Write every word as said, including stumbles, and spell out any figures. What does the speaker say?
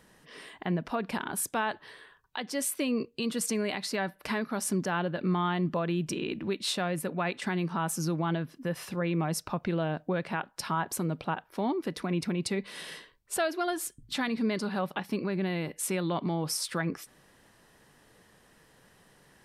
and the podcast. But I just think, interestingly, actually, I came across some data that MindBody did, which shows that weight training classes are one of the three most popular workout types on the platform for twenty twenty-two. So as well as training for mental health, I think we're going to see a lot more strength